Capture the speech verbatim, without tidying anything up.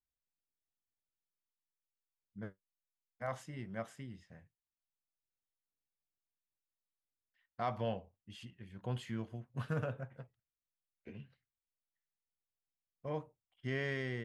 Me- Merci, merci. c'est- Ah bon, j'y- je compte sur vous. Ok.